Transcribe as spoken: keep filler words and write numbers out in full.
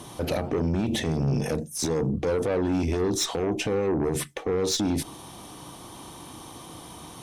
set up a meeting at the Beverly Hills Hotel with Percy